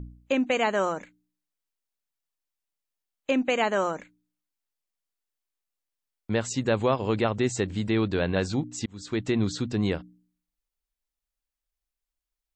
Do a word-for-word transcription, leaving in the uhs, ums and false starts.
Emperador. Emperador. Merci d'avoir regardé cette vidéo de Hanazu. Si vous souhaitez nous soutenir,